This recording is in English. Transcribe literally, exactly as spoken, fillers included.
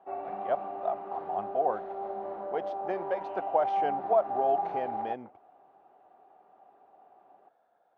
Like, yep, I'm, I'm on board. Which then begs the question, what role can men play?